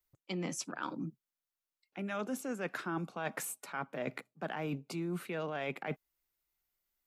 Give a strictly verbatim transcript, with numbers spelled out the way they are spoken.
in this realm. I know this is a complex topic, but I do feel like I